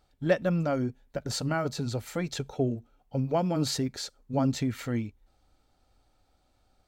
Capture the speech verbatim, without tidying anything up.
Let them know that the Samaritans are free to call on one one six, one two three.